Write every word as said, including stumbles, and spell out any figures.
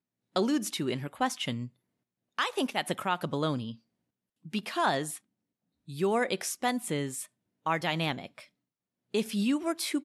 alludes to in her question, I think that's a crock of baloney because your expenses are dynamic. If you were to